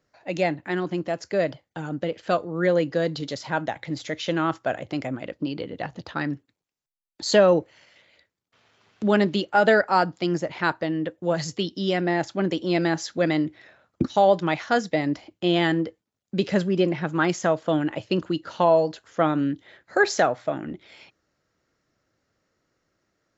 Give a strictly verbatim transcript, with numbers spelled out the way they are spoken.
Again, I don't think that's good, um, but it felt really good to just have that constriction off, but I think I might have needed it at the time. So one of the other odd things that happened was the E M S, one of the E M S women called my husband, and because we didn't have my cell phone, I think we called from her cell phone.